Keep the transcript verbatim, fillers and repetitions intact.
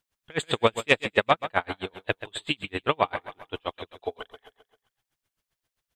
Presso qualsiasi tabaccaio è possibile trovare tutto ciò che occorre.